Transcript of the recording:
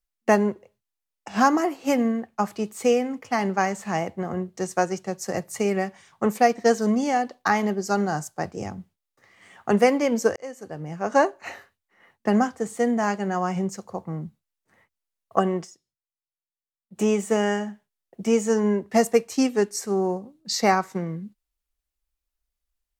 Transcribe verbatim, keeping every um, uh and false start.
dann hör mal hin auf die zehn kleinen Weisheiten und das, was ich dazu erzähle. Und vielleicht resoniert eine besonders bei dir. Und wenn dem so ist oder mehrere, dann macht es Sinn, da genauer hinzugucken. Und diese, diese Perspektive zu schärfen.